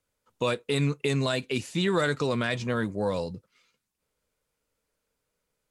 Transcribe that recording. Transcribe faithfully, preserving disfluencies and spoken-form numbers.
But in, in like a theoretical imaginary world,